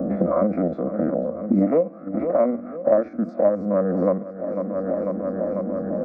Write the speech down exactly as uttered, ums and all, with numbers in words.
Oder ich kann beispielsweise meine